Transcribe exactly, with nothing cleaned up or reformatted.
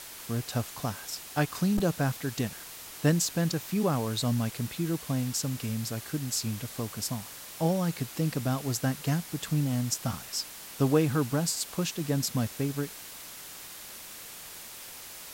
for a tough class. I cleaned up after dinner, then spent a few hours on my computer playing some games I couldn't seem to focus on. All I could think about was that gap between Anne's thighs, the way her breasts pushed against my favorite